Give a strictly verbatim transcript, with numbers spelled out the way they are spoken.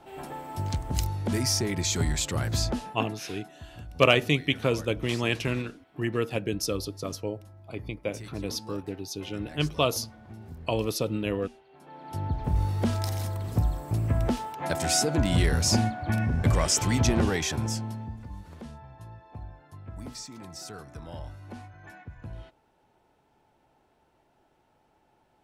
They say to show your stripes. Honestly. But I think because the Green Lantern Rebirth had been so successful, I think that kind of spurred their decision. And plus, all of a sudden there were... After seventy years, across three generations, we've seen and served them all.